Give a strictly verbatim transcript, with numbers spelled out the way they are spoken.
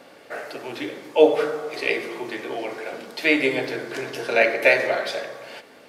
Dat moet u ook eens even goed in de oren gaan. Twee dingen te, kunnen tegelijkertijd waar zijn.